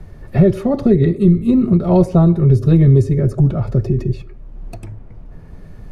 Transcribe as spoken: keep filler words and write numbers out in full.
Er hält Vorträge im In- und Ausland und ist regelmäßig als Gutachter tätig.